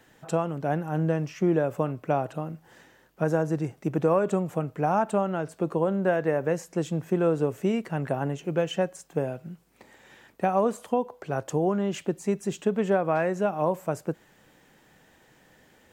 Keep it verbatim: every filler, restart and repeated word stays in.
Platon und einen anderen Schüler von Platon. Was also die, die Bedeutung von Platon als Begründer der westlichen Philosophie kann gar nicht überschätzt werden. Der Ausdruck platonisch bezieht sich typischerweise auf was